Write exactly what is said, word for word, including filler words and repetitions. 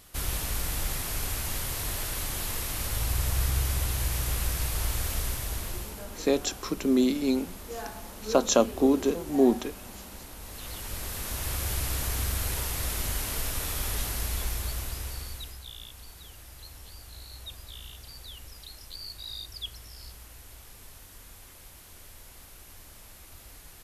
That put me in such a good mood.